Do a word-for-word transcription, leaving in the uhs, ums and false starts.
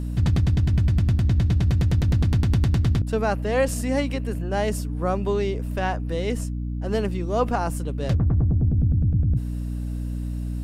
So about there, see how you get this nice rumbly fat bass? And then if you low pass it a bit,